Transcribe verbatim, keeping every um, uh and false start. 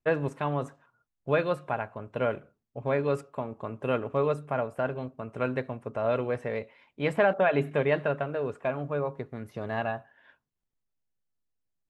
Entonces buscamos juegos para control, o juegos con control, o juegos para usar con control de computador U S B. Y esa era toda la historial tratando de buscar un juego que funcionara.